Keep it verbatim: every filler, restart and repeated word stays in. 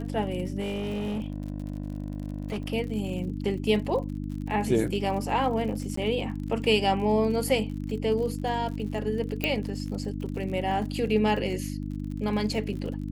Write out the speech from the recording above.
a través de de qué de del tiempo, así sí. digamos, ah, bueno, sí sería, porque digamos, no sé, a ti te gusta pintar desde pequeño, entonces, no sé, tu primera cutie mark es una mancha de pintura.